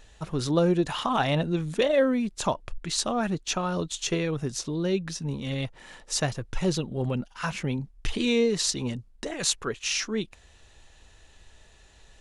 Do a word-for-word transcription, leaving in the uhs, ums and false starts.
It was loaded high, and at the very top, beside a child's chair with its legs in the air, sat a peasant woman uttering piercing and desperate shrieks.